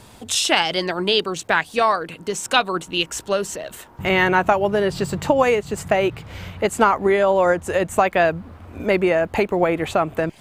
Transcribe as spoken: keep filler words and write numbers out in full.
shed in their neighbor's backyard discovered the explosive. And I thought, well, then it's just a toy, it's just fake, it's not real, or it's, it's like a maybe a paperweight or something.